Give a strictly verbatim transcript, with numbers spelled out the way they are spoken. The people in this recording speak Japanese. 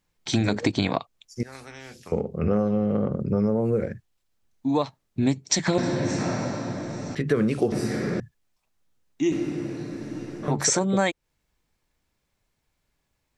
金額的には。金額で言うと、な、ななまんぐらい。うわ、めっちゃ買う。って言ってもにこっすよね。え、僕そんな